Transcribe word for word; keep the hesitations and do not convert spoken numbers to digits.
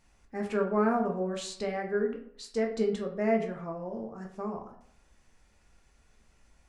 After a while, the horse staggered, stepped into a badger hole, I thought.